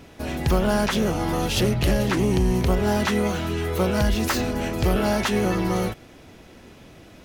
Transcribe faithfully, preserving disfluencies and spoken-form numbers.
Bọ́lájí ọmọ ṣe kẹ́ni, Bọ́lájí wá, Bọ́lájí tí, Bọ́lájí ọmọ.